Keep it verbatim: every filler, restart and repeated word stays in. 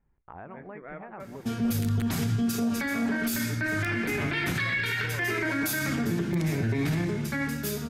I don't like to have little